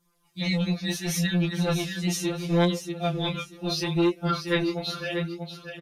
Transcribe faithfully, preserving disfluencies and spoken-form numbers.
Il est donc nécessaire de clarifier ces points avant de procéder à un tel transfert.